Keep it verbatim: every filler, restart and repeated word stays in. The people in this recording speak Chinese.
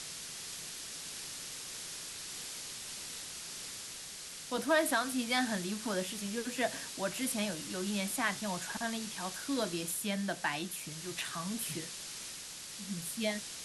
我突然想起一件很离谱的事情，就是我之前有有一年夏天，我穿了一条特别仙的白裙，就长裙，很仙。